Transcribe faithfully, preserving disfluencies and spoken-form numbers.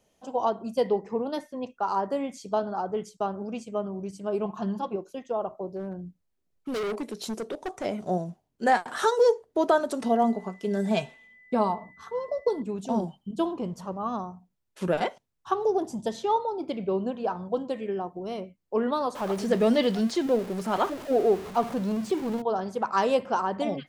가지고 아 이제 너 결혼했으니까 아들 집안은 아들 집안, 우리 집안은 우리 집안 이런 간섭이 없을 줄 알았거든. 근데 여기도 진짜 똑같아. 어. 근데 한국보다는 좀 덜한 것 같기는 해. 야, 한국은 요즘 어. 완전 괜찮아. 그래? 한국은 진짜 시어머니들이 며느리 안 건드리려고 해. 얼마나 아, 진짜 잘해주는지. 며느리 눈치 보고 살아? 오, 오. 아, 그 눈치 보는 건 아니지만 아예 그 아들 어.